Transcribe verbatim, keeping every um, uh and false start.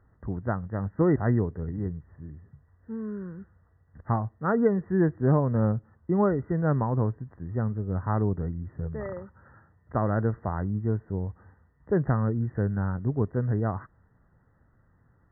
土葬这样，所以才有的验尸。嗯，好，那验尸的时候呢，因为现在矛头是指向这个哈洛德医生嘛，找来的法医就说，正常的医生啊，如果真的要